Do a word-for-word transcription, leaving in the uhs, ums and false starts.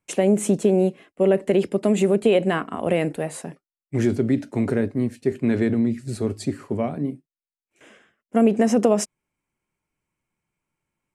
myšlení, cítění, podle kterých potom v životě jedná a orientuje se. Může to být konkrétní v těch nevědomých vzorcích chování? Promítne se to vlastně